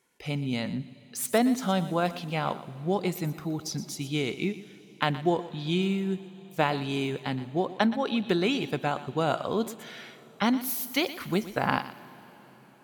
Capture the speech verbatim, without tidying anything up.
opinion. Spend time working out what is important to you and what you value and what and what you believe about the world, and stick with that.